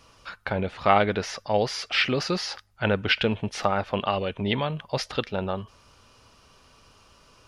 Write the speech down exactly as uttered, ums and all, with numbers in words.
keine Frage des Ausschlusses einer bestimmten Zahl von Arbeitnehmern aus Drittländern.